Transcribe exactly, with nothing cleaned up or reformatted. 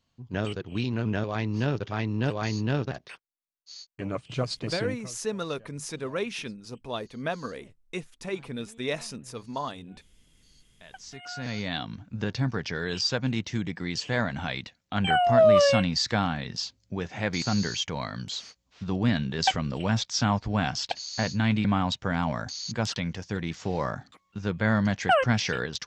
Know that we know, no, I know that I know, I know that. Enough justice. Very similar considerations apply to memory, if taken as the essence of mind. At six A M, the temperature is seventy-two degrees Fahrenheit, under partly sunny skies, with heavy thunderstorms. The wind is from the west-southwest, at ninety miles per hour, gusting to thirty-four. The barometric pressure is